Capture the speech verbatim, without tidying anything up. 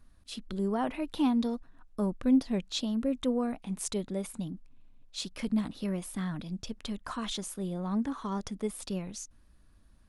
She blew out her candle, opened her chamber door, and stood listening. She could not hear a sound and tiptoed cautiously along the hall to the stairs.